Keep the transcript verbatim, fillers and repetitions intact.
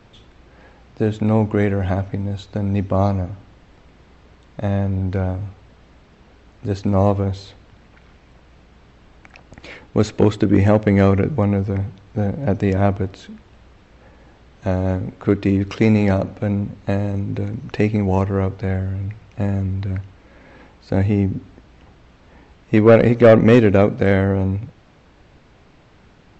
There's no greater happiness than Nibbana. And uh, this novice was supposed to be helping out at one of the, the at the abbot's uh, kuti, cleaning up and and uh, taking water out there, and, and uh, so he he went he got made it out there, and